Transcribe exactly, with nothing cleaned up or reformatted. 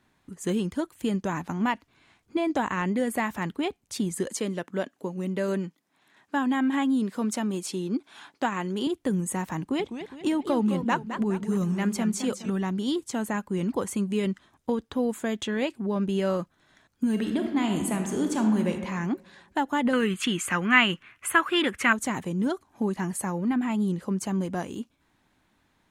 dưới hình thức phiên tòa vắng mặt, nên tòa án đưa ra phán quyết chỉ dựa trên lập luận của nguyên đơn. Vào năm hai nghìn không trăm mười chín, tòa án Mỹ từng ra phán quyết yêu cầu miền Bắc bồi thường năm trăm triệu đô la Mỹ cho gia quyến của sinh viên Otto Frederick Warmbier. Người bị Đức này giam giữ trong mười bảy tháng và qua đời chỉ sáu ngày sau khi được trao trả về nước hồi tháng sáu năm hai nghìn không trăm mười bảy.